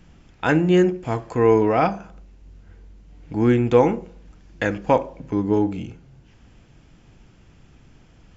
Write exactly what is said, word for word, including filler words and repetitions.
Onion Pakora Gyudon and Pork Bulgogi